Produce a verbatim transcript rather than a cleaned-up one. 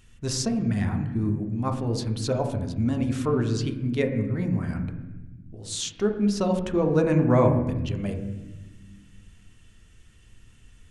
The same man who muffles himself in as many furs as he can get in Greenland will strip himself to a linen robe in Jamaica.